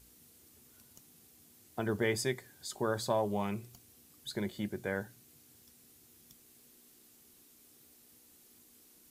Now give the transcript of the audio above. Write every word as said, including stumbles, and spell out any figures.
Under basic, square saw one. I'm just going to keep it there.